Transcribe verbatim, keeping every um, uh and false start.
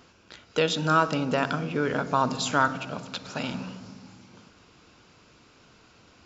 There's nothing that unusual about the structure of the plane.